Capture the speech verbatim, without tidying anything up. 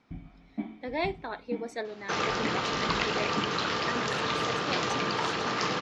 The guy thought he was a lunatic investment leader, an unsuccessful attempt.